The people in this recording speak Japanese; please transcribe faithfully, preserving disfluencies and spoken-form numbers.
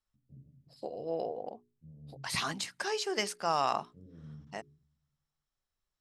ほう。ほさんじゅっかい以上ですか。うん。え、